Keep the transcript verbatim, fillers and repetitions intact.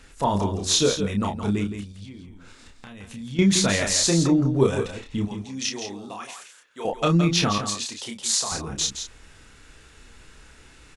Father will certainly not believe you. And if you say a single word, you will lose your life. Your only chance is to keep silent.